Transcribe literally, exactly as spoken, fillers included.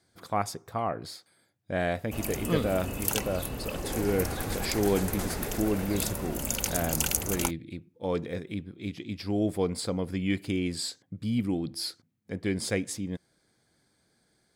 classic cars. Uh, I think he did he did a he did a sort of tour, sort of show on B B C four years ago, um, where he he, on, he he he drove on some of the U K's B roads and doing sightseeing.